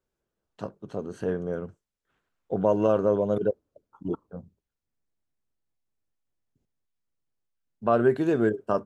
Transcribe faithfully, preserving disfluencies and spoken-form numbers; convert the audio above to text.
Tatlı tadı sevmiyorum. O ballar da bana biraz geliyor. Barbekü de böyle tatlı.